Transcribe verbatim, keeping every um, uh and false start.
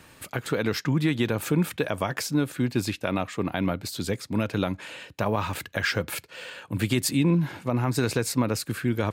Aktuelle Studie, jeder fünfte Erwachsene fühlte sich danach schon einmal bis zu sechs Monate lang dauerhaft erschöpft. Und wie geht's Ihnen? Wann haben Sie das letzte Mal das Gefühl gehabt,